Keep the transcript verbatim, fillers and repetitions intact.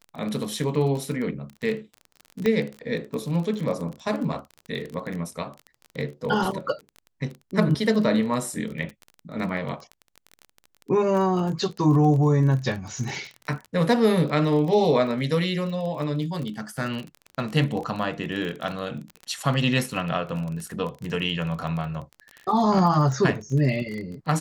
あのちょっと仕事をするようになって、で、えっと、その時はそのパルマってわかりますか？えっと、あ、わか、え多分聞いたことありますよね、名前は。うわー、ちょっとうろ覚えになっちゃいますね。あ、でも多分、あの、某、あの、緑色の、あの、日本にたくさん、あの、店舗を構えてる、あの、ファミリーレストランがあると思うんですけど、緑色の看板の。あ、ああ、そうはい。ですね。あ